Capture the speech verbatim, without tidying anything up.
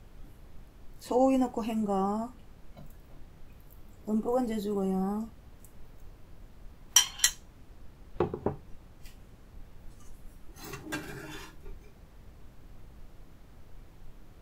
소고기 넣고 한 거 듬뿍 얹어주고요.